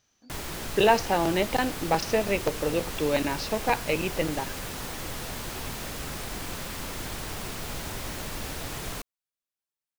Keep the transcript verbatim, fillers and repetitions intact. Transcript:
Plaza honetan baserriko produktuen azoka egiten da.